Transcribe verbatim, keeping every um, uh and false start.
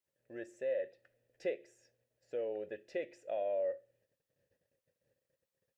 reset ticks. So the ticks are